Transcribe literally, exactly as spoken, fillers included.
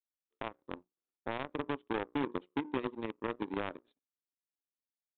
Έκτον, ο άνθρωπος που ακούει το σπίτι έγινε η πρώτη διάρρηξη.